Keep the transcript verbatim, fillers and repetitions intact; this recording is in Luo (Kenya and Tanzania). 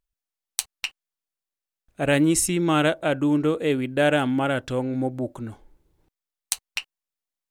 Ranyisi mar adundo e wi daram maratong' mobukno.